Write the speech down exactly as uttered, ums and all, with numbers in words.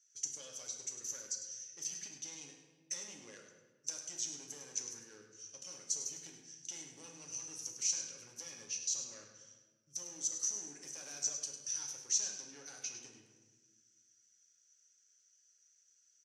to qualify for the Tour de France. If you can gain anywhere, that gives you an advantage over your opponent. So if you can gain one one hundredth of a percent of an advantage somewhere, those accrued, if that adds up to half a percent, then you're actually going to